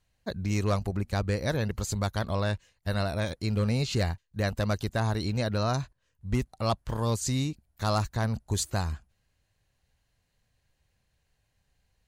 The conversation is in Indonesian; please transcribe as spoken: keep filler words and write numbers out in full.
di Ruang Publik K B R yang dipersembahkan oleh N L R Indonesia. Dan tema kita hari ini adalah Beat Leprosi, Kalahkan Kusta.